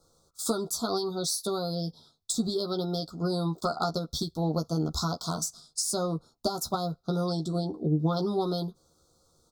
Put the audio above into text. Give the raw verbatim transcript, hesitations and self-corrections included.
from telling her story to be able to make room for other people within the podcast. So that's why I'm only doing one woman